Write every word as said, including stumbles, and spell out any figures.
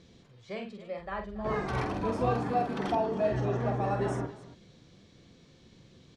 Gente de verdade morre. Pessoal, estou aqui com o Paulo Betti hoje para falar desse